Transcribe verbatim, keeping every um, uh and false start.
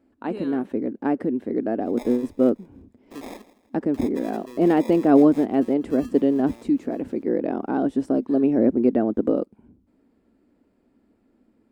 I yeah. could not figure. I couldn't figure that out with this book. I couldn't figure it out. And I think I wasn't as interested enough to try to figure it out. I was just like, let me hurry up and get done with the book.